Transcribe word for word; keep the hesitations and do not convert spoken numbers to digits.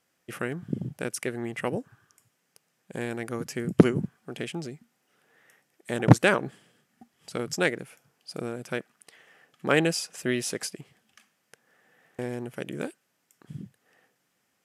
frame that's giving me trouble, and I go to blue, rotation Z, and it was down, so it's negative. So then I type minus three sixty, and if I do that,